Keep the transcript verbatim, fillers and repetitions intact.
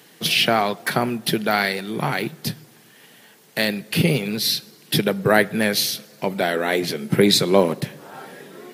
shall come to thy light, and kings to the brightness of thy rising. Praise the Lord.